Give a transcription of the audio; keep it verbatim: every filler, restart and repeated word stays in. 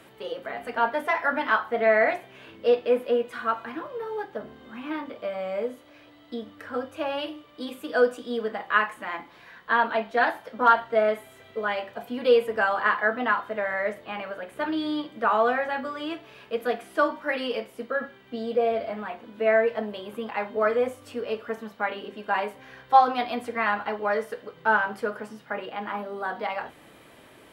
favorites. I got this at Urban Outfitters. It is a top, I don't know what the brand is, Ecote, E C O T E with an accent. Um, I just bought this like a few days ago at Urban Outfitters, and it was like seventy dollars, I believe. It's like so pretty. It's super beaded and like very amazing. I wore this to a Christmas party. If you guys follow me on Instagram, I wore this um, to a Christmas party and I loved it. I got